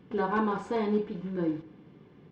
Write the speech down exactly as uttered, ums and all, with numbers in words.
Il ramassa un épi de meuille.